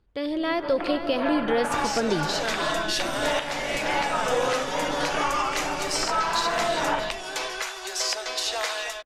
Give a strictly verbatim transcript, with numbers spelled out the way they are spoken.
तंहिं लाइ तोखे कहिड़ी ड्रेस खपंदी?